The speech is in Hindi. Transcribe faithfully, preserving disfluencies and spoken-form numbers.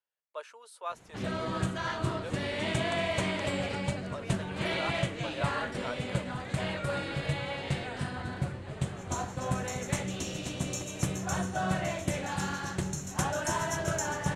पशु स्वास्थ्य